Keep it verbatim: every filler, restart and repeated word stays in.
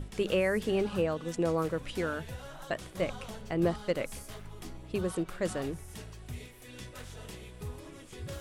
The air he inhaled was no longer pure, but thick and mephitic. He was in prison.